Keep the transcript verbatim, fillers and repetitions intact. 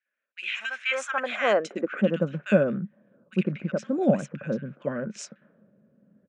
We have a fair sum in hand to the credit of the firm. We can pick up some more, I suppose, in Florence.